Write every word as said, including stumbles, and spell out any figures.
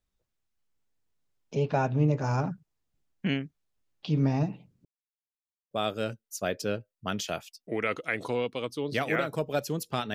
एक आदमी ने कहा hm. कि मैं wahre zweite Mannschaft. Oder ein Kooperations- ja, oder ja. ein Kooperationspartner.